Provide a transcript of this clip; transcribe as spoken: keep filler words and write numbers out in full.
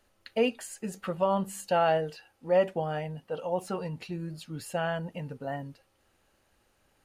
Aix is Provence-styled red wine that also includes Roussanne in the blend.